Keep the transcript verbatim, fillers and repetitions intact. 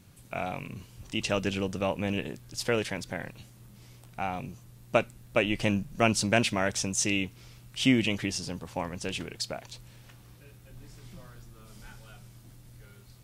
um, detailed digital development, it, it's fairly transparent. Um, but but you can run some benchmarks and see huge increases in performance, as you would expect.